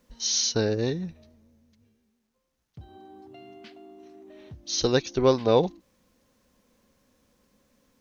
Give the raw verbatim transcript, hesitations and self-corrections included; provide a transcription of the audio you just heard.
say, selectable no.